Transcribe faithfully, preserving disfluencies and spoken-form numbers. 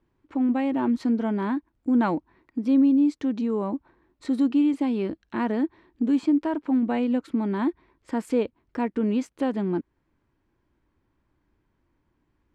फंबाय रामचन्द्रनआ उनाव जेमिनी स्टुडिय'आव सुजुगिरि जायो आरो दुइसिनथार फंबाय लक्ष्मणआ सासे कार्टुनिस्ट जादोंमोन।